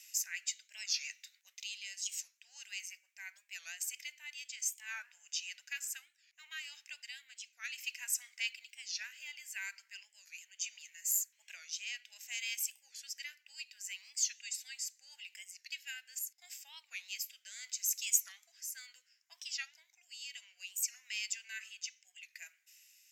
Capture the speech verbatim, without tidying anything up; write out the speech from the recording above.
site do projeto. O Trilhas de Futuro, executado pela Secretaria de Estado de Educação, é o maior programa de qualificação técnica já realizado pelo governo de Minas. O projeto oferece cursos gratuitos em instituições públicas e privadas, com foco em estudantes que estão cursando ou que já concluíram o ensino médio na rede pública.